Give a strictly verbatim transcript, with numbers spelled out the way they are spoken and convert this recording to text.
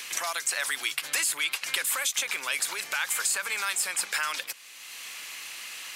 products every week. This week, get fresh chicken legs with back for seventy-nine cents a pound.